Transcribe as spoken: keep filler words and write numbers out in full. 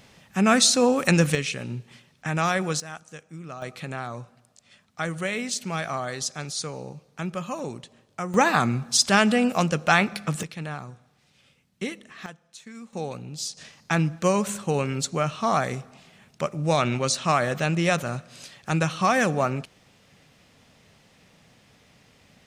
And I saw in the vision, and I was at the Ulai Canal. I raised my eyes and saw, and behold, a ram standing on the bank of the canal. It had two horns, and both horns were high, but one was higher than the other, and the higher one